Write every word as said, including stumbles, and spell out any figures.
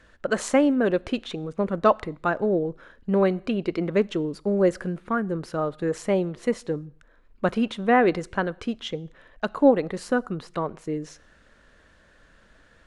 But the same mode of teaching was not adopted by all, nor indeed did individuals always confine themselves to the same system, but each varied his plan of teaching according to circumstances.